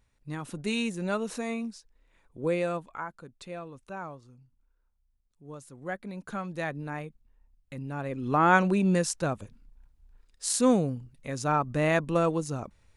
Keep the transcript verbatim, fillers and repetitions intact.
Now for these and other things, whereof I could tell a thousand, was the reckoning come that night, and not a line we missed of it, soon as our bad blood was up.